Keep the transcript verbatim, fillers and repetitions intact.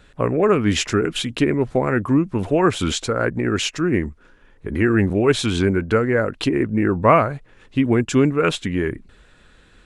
On one of these trips, he came upon a group of horses tied near a stream, and hearing voices in a dugout cave nearby, he went to investigate.